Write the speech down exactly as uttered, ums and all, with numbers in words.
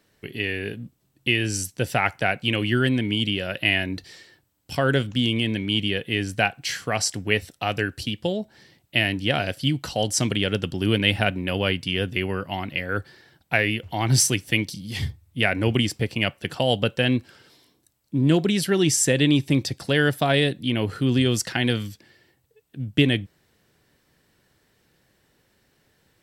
is, is the fact that, you know, you're in the media, and part of being in the media is that trust with other people. And yeah, if you called somebody out of the blue and they had no idea they were on air, I honestly think, yeah, nobody's picking up the call. But then nobody's really said anything to clarify it. You know, Julio's kind of been a